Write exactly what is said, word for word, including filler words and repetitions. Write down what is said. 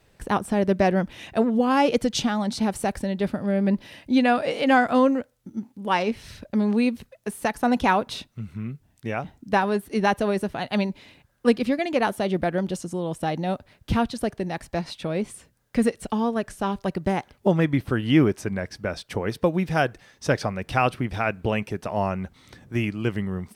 outside of their bedroom, and why it's a challenge to have sex in a different room. And, you know, in our own life, I mean, we've sex on the couch. Mm-hmm. Yeah. That was, that's always a fun, I mean, like if you're going to get outside your bedroom, just as a little side note, couch is like the next best choice. Because it's all like soft, like a bed. Well, maybe for you, it's the next best choice. But we've had sex on the couch. We've had blankets on the living room